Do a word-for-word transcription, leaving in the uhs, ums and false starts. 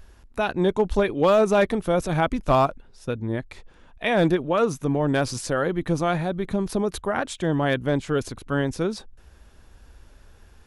"That nickel plate was, I confess, a happy thought," said Nick. "And it was the more necessary because I had become somewhat scratched during my adventurous experiences."